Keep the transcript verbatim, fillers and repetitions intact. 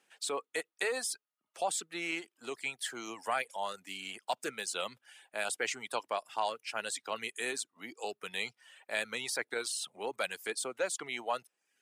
So it is possibly looking to ride on the optimism, uh, especially when you talk about how China's economy is reopening and many sectors will benefit. So that's going to be one